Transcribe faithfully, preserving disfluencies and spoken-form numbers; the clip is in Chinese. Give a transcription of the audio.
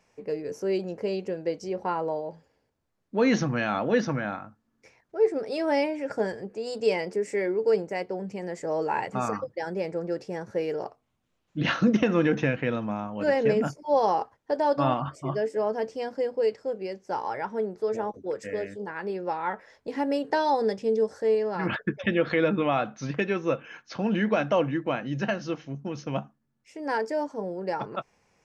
一个月，所以你可以准备计划喽。为什么呀？为什么呀？为什么？因为是很第一点就是，如果你在冬天的时候来，它下午啊，两点钟就天黑了。两点钟就天黑了吗？我的对，没天呐！错，它到冬令啊啊，时的时候，它天黑会特别早，然后你坐上火车去 OK，哪里玩儿，你还没到呢，天就黑了。天就黑了是吧？直接就是从旅馆到旅馆，一站式服务是吧？是呢，就很无聊嘛。